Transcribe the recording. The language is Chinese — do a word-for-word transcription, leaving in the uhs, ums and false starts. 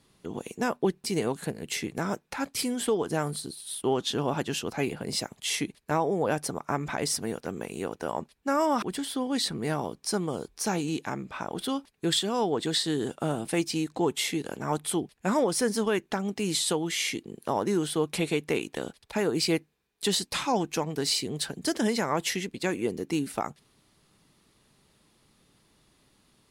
对，那我今年有可能去，然后他听说我这样子说之后，他就说他也很想去，然后问我要怎么安排什么有的没有的哦。然后我就说为什么要这么在意安排？我说有时候我就是呃飞机过去了，然后住，然后我甚至会当地搜寻哦，例如说 K K Day 的，他有一些就是套装的行程，真的很想要去去比较远的地方。